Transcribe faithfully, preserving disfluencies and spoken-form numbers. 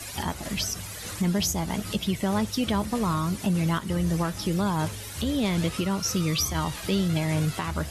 others. Number seven, if you feel like you don't belong and you're not doing the work you love, and if you don't see yourself being there in five or